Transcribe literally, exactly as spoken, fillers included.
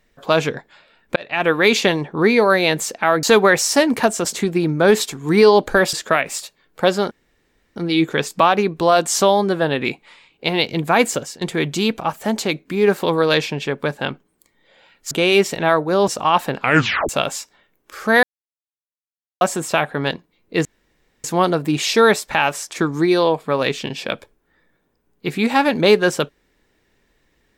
pleasure. But adoration reorients our... So where sin cuts us to the most real person, Christ, present in the Eucharist, body, blood, soul, and divinity, and it invites us into a deep, authentic, beautiful relationship with him. So gaze and our wills often irons us. Prayer, Blessed Sacrament, is one of the surest paths to real relationship. If you haven't made this a